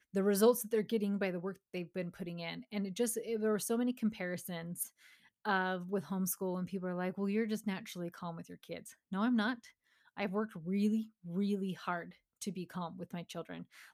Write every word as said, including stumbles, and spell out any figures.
the results that they're getting by the work that they've been putting in. And it just, it, there were so many comparisons of with homeschool, and people are like, well, you're just naturally calm with your kids. No, I'm not. I've worked really, really hard to be calm with my children.